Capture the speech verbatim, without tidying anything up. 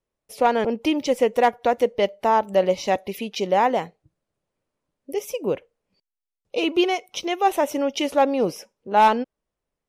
soană în timp ce se trag toate petardele și artificiile alea? Desigur. Ei bine, cineva s-a sinucis la Muse, la